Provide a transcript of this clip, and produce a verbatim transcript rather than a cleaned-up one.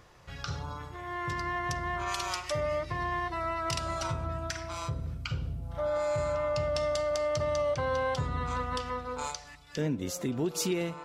În distribuție